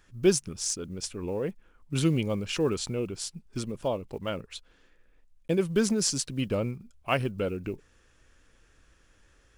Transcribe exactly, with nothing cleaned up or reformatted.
"Business," said Mister Lorry, resuming on the shortest notice his methodical manners. "And if business is to be done, I had better do it."